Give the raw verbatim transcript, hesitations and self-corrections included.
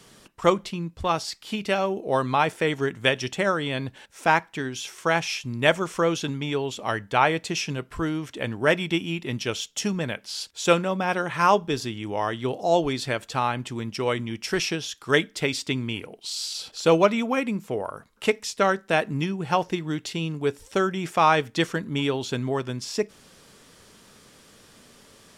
Protein Plus Keto, or my favorite Vegetarian, Factor's fresh, never-frozen meals are dietitian-approved and ready to eat in just two minutes. So no matter how busy you are, you'll always have time to enjoy nutritious, great-tasting meals. So what are you waiting for? Kickstart that new healthy routine with thirty-five different meals and more than six